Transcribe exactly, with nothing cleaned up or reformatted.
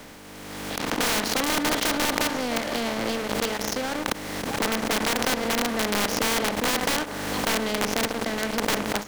Bueno, somos muchos grupos de, eh, de investigación. Por nuestra parte tenemos la Universidad de La Plata con el Centro Tecnológico de